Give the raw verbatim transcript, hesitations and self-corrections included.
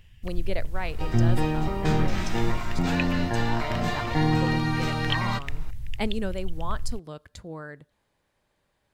When you get it right, it does help. But when you get it wrong, and you know, they want to look toward